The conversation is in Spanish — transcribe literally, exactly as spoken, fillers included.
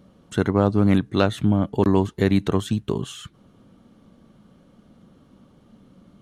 observado en el plasma o los eritrocitos.